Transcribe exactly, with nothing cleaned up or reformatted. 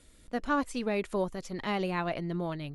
The party rode forth at an early hour in the morning.